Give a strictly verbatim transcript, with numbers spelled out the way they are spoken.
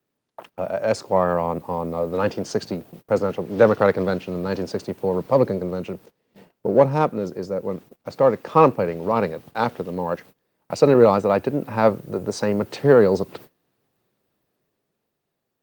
uh, Esquire on, on uh, the nineteen sixty presidential Democratic convention and the nineteen sixty-four Republican convention. But what happened is, is that when I started contemplating writing it after the march, I suddenly realized that I didn't have the, the same materials